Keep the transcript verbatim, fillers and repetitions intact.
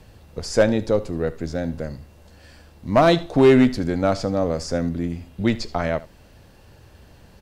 a senator to represent them. My query to the National Assembly, which I have